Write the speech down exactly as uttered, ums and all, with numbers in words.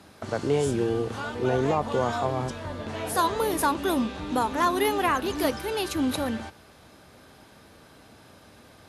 แบบนี้อยู่ในรอบตัวเขาครับสองมือสองกลุ่มบอกเล่าเรื่องราวที่เกิดขึ้นในชุมชน